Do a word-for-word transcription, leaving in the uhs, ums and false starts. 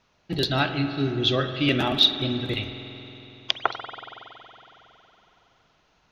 It does not include resort fee amounts in the bidding.